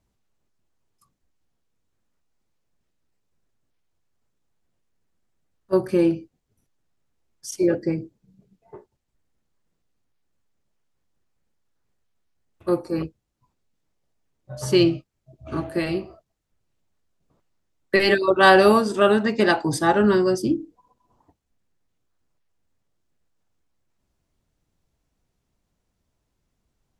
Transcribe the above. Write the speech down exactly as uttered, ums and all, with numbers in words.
Ok, sí, ok, ok, sí, ok. Pero raros, raros de que la acusaron o algo así.